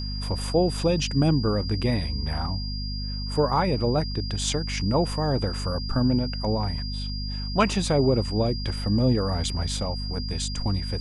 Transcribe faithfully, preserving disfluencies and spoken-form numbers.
a full-fledged member of the gang now, for I had elected to search no farther for a permanent alliance, much as I would have liked to familiarize myself with this twenty-fifth